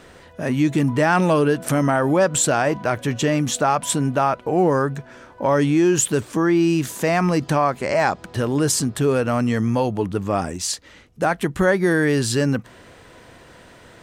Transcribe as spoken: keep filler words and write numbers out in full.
Uh, you can download it from our website, d r james dobson dot org, or use the free Family Talk app to listen to it on your mobile device. Doctor Prager is in the